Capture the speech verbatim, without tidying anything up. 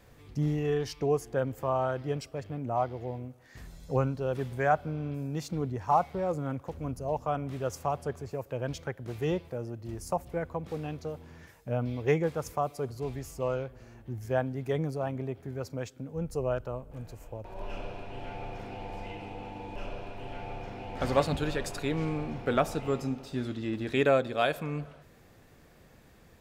die Stoßdämpfer, die entsprechenden Lagerungen. Und äh, wir bewerten nicht nur die Hardware, sondern gucken uns auch an, wie das Fahrzeug sich auf der Rennstrecke bewegt, also die Softwarekomponente. Ähm, regelt das Fahrzeug so, wie es soll, werden die Gänge so eingelegt, wie wir es möchten und so weiter und so fort. Also was natürlich extrem belastet wird, sind hier so die, die Räder, die Reifen.